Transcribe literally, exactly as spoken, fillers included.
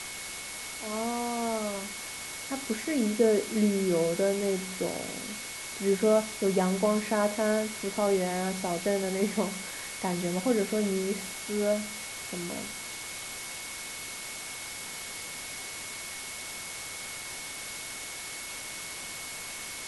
哦，它不是一个旅游的那种，比如说有阳光、沙滩、葡萄园啊、小镇的那种感觉吗？或者说尼斯什么？